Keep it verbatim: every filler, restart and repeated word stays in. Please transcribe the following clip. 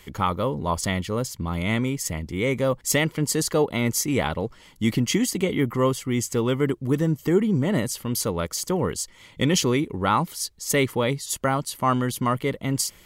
Chicago, Los Angeles, Miami, San Diego, San Francisco, and Seattle, you can choose to get your groceries delivered within thirty minutes from select stores. Initially, Ralph's, Safeway, Sprouts Farmers Market, and